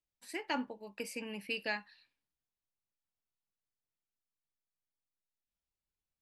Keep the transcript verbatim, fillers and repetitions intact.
sé tampoco qué significa.